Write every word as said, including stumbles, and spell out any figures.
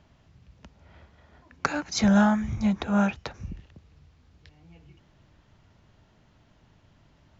как дела эдуард